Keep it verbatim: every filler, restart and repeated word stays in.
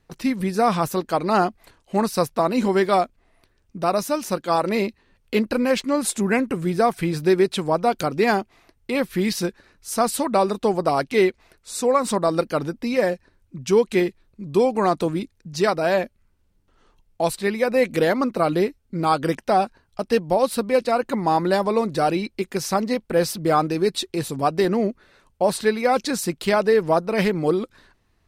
ਅਰਥੀ ਵੀਜ਼ਾ ਹਾਸਲ ਕਰਨਾ ਹੁਣ ਸਸਤਾ ਨਹੀਂ ਹੋਵੇਗਾ। ਦਰਅਸਲ ਸਰਕਾਰ ਨੇ ਇੰਟਰਨੈਸ਼ਨਲ ਸਟੂਡੈਂਟ ਵੀਜ਼ਾ ਫੀਸ ਦੇ ਵਿੱਚ ਵਾਧਾ ਕਰਦਿਆਂ ਇਹ ਫੀਸ ਸੱਤ ਸੌ ਡਾਲਰ ਤੋਂ ਵਧਾ ਕੇ ਸੋਲਾਂ ਸੌ ਡਾਲਰ ਕਰ ਦਿੱਤੀ ਹੈ, ਜੋ ਕਿ ਦੋ ਗੁਣਾ ਤੋਂ ਵੀ ਜ਼ਿਆਦਾ ਹੈ। ਆਸਟ੍ਰੇਲੀਆ ਦੇ ਗ੍ਰਹਿ ਮੰਤਰਾਲੇ, ਨਾਗਰਿਕਤਾ ਅਤੇ ਬਹੁਤ ਸੱਭਿਆਚਾਰਕ ਮਾਮਲਿਆਂ ਵੱਲੋਂ ਜਾਰੀ ਇੱਕ ਸਾਂਝੇ ਪ੍ਰੈਸ ਬਿਆਨ ਦੇ ਵਿੱਚ ਇਸ ਵਾਧੇ ਨੂੰ ਆਸਟ੍ਰੇਲੀਆ 'ਚ ਸਿੱਖਿਆ ਦੇ ਵੱਧ ਰਹੇ ਮੁੱਲ